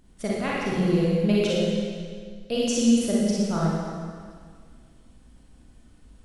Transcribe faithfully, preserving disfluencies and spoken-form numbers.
Saint Active Major, eighteen seventy-five.